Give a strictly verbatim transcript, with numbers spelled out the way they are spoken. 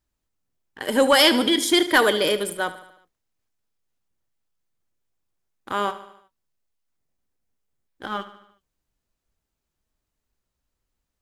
هو ايه، مدير شركة ولا ايه بالظبط؟ اه. اه.